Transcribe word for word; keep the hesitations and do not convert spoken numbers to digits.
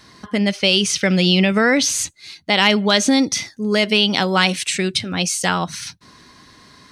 in the face from the universe that I wasn't living a life true to myself.